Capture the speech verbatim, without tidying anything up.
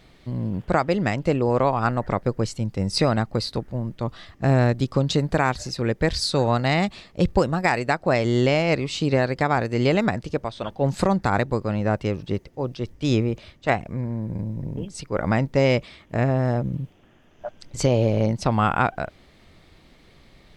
mh, probabilmente loro hanno proprio questa intenzione a questo punto, eh, di concentrarsi sulle persone e poi magari da quelle riuscire a ricavare degli elementi che possono confrontare poi con i dati ogget- oggettivi. Cioè mh, sicuramente eh, se insomma... A,